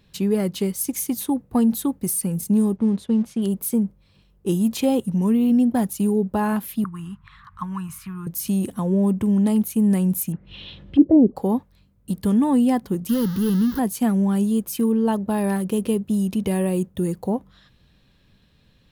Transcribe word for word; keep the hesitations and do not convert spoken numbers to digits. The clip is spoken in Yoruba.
Nàìjíríà jẹ́ sixty two point two percent ní ọdún twenty eighteen. Èyí jẹ́ ìmọrírì nígbà tí ó bá fiwé àwọn ìṣirò ti àwọn ọdún nineteen ninety. Bí bẹ́ẹ̀ kọ́, ìtàn náà yàtọ̀ díẹ̀díẹ̀ nígbà tí àwọn ààyè tí ó lágbára gẹ́gẹ́ bí dídára ètò ẹ̀kọ́